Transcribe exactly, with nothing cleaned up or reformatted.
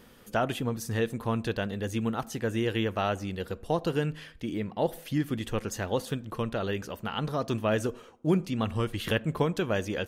dadurch immer ein bisschen helfen konnte. Dann in der siebenundachtziger-Serie war sie eine Reporterin, die eben auch viel für die Turtles herausfinden konnte, allerdings auf eine andere Art und Weise und die man häufig retten konnte, weil sie als